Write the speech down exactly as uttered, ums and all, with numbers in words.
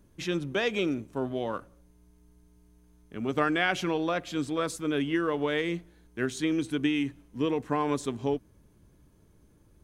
nations begging for war. And with our national elections less than a year away, there seems to be little promise of hope.